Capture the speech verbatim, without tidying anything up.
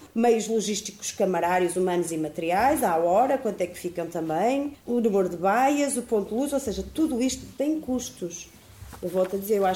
Meios logísticos camarários, humanos e materiais, à hora, quanto é que ficam também, o número de baias, o ponto de luz, ou seja, tudo isto tem custos. Eu volto a dizer, eu acho